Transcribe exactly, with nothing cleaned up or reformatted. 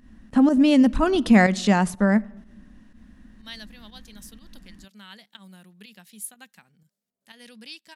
Come with me in the pony carriage, Jasper. Ma è la prima volta in assoluto che il giornale ha una rubrica fissa da Cannes. Tale rubrica